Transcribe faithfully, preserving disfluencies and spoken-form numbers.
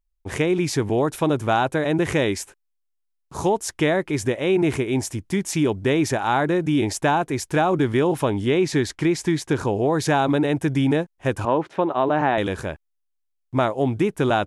Evangelische woord van het water en de geest. Gods kerk is de enige institutie op deze aarde die in staat is trouw de wil van Jezus Christus te gehoorzamen en te dienen, het hoofd van alle heiligen. Maar om dit te laten